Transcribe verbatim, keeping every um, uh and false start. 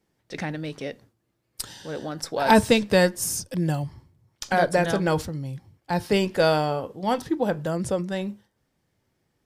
to kind of make it what it once was? I think that's no. That's, uh, that's a, no. a no from me. I think uh, once people have done something,